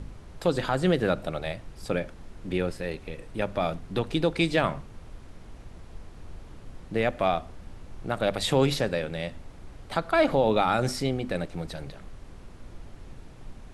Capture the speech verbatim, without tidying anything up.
当時初めてだったのね、それ。美容整形やっぱドキドキじゃん。でやっぱなんかやっぱ消費者だよね。高い方が安心みたいな気持ちあるじゃん。